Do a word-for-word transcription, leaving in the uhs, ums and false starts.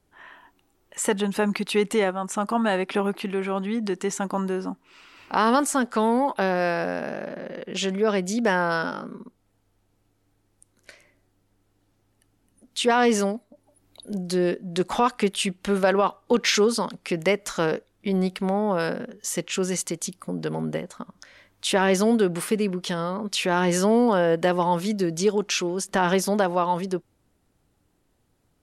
Cette jeune femme que tu étais à vingt-cinq ans, mais avec le recul d'aujourd'hui, de tes cinquante-deux ans. À vingt-cinq ans, euh, je lui aurais dit, ben, tu as raison de, de croire que tu peux valoir autre chose que d'être uniquement euh, cette chose esthétique qu'on te demande d'être. Tu as raison de bouffer des bouquins, tu as raison euh, d'avoir envie de dire autre chose, tu as raison d'avoir envie de